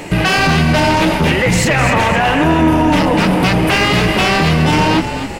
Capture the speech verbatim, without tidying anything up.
Les serments d'amour.